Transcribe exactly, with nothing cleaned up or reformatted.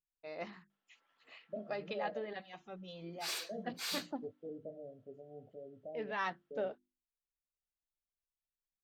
eh, in Beh, qualche lato della mia famiglia. non è difficile solitamente, comunque, l'Italia. Esatto.